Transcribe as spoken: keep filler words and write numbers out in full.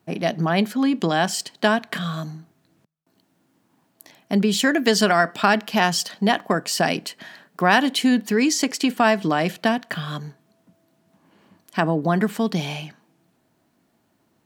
at mindfully blessed dot com. And be sure to visit our podcast network site, gratitude three sixty-five life dot com. Have a wonderful day.